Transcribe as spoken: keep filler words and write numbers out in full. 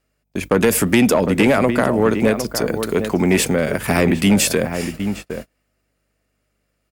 Dus Baudet verbindt al die dingen aan elkaar. We hoorden het net, het, het, het communisme, geheime diensten.